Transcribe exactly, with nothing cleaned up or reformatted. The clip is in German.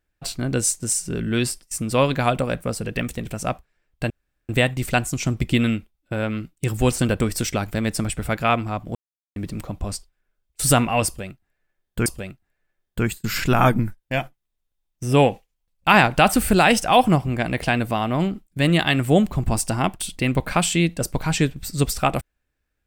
ne, das, das löst diesen Säuregehalt auch etwas oder dämpft den etwas ab, dann werden die Pflanzen schon beginnen, ähm, ihre Wurzeln da durchzuschlagen, wenn wir zum Beispiel vergraben haben oder mit dem Kompost zusammen ausbringen. Durchbringen. Durchzuschlagen. Ja. So. Ah ja, dazu vielleicht auch noch eine kleine Warnung. Wenn ihr einen Wurmkomposter habt, den Bokashi, das Bokashi-Substrat auf